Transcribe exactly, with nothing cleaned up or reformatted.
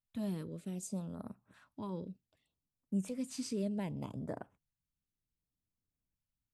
对，我发现了。哦，你这个其实也蛮难的。